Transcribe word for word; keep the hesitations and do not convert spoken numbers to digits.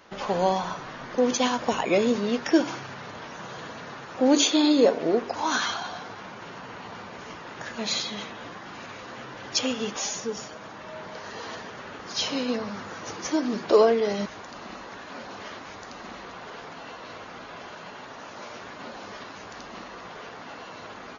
婆孤家寡人一个，无牵也无挂。可是这一次却有这么多人。